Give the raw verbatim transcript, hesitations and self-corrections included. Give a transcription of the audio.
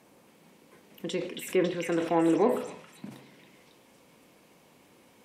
which is given to us in the formula book.